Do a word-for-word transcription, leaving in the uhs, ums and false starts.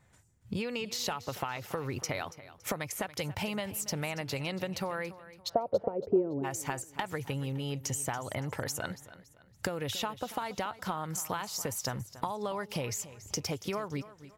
You need Shopify for retail. From accepting payments to managing inventory, Shopify P O S has everything you need to sell in person. Go to shopify.com slash system, all lowercase, to take your re-